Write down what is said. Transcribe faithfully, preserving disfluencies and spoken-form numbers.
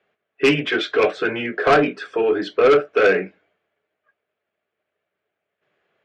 He just got a new kite for his birthday.